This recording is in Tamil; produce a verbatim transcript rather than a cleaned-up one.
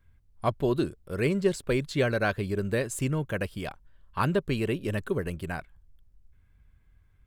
அப்போது ரேஞ்சர்ஸ் பயிற்சியாளராக இருந்த சினோ கடஹியா அந்தப் பெயரை எனக்கு வழங்கினார்.